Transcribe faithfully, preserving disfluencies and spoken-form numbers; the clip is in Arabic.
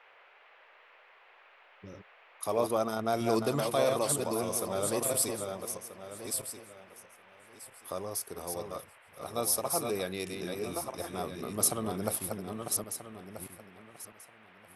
خلاص بقى، انا انا اللي قدامي احتير راسه بقى، خلاص انا لقيت فسيخ. فسيخ. خلاص كده هو ده. احنا الصراحه اللي يعني اللي اللي احنا مثلا عندنا في الفن، انا مثلا مثلا عندنا في الفن